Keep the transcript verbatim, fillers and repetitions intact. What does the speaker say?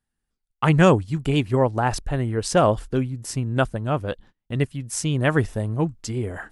I know you gave your last penny yourself, though you'd seen nothing of it, and if you'd seen everything, oh dear.